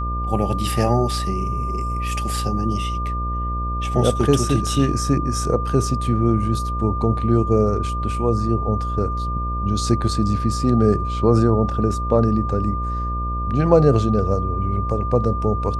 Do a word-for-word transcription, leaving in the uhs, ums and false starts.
pour leurs différences et je trouve ça magnifique. Je Et pense que après, tout est c'est, c'est- dit. c'est- c'est- après, si tu veux, juste pour conclure, euh, de choisir entre, je sais que c'est difficile, mais choisir entre l'Espagne et l'Italie, d'une manière générale, je ne parle pas d'un point en particulier.